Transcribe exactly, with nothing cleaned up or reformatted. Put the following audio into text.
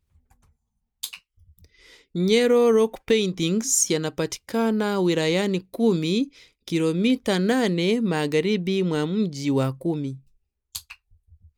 Nyero Rock Paintings yanapatikana wilayani Kumi, kilomita nane magharibi mwa mji wa Kumi.